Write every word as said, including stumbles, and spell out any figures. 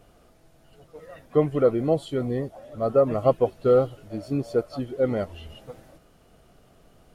Comme vous l'avez mentionné, madame la rapporteure, des initiatives émergent.